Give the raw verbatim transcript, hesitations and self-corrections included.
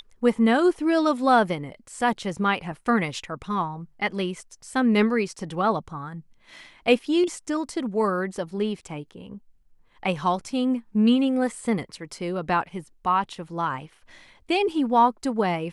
with no thrill of love in it, such as might have furnished her palm, at least some memories to dwell upon, a few stilted words of leave-taking, a halting, meaningless sentence or two about his botch of life. Then he walked away